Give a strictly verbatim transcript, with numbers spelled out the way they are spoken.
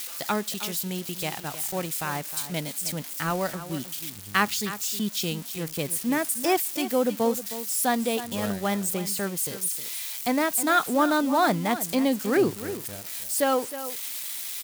our teachers maybe get about forty-five minutes to an hour a week actually teaching your kids. And that's if they go to both Sunday and Wednesday services. And that's not one-on-one. That's in a group. So